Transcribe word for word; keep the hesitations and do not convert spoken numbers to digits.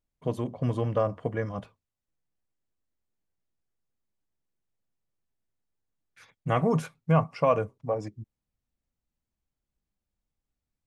Chromosom da ein Problem hat. Na gut, ja, schade, weiß ich nicht.